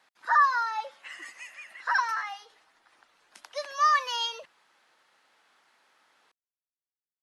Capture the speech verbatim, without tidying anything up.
Hi. Hi. Good morning.